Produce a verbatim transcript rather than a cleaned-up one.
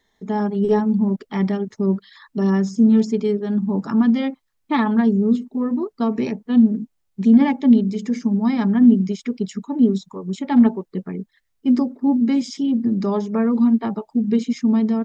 এটা ইয়াং হোক, অ্যাডাল্ট হোক বা সিনিয়র সিটিজেন হোক, আমাদের হ্যাঁ আমরা ইউজ করব, তবে একটা নি- দিনের একটা নির্দিষ্ট সময় আমরা নির্দিষ্ট কিছুক্ষণ ইউজ করব, সেটা আমরা করতে পারি। কিন্তু খুব বেশি দশ বারো ঘন্টা বা খুব বেশি সময় দেওয়ার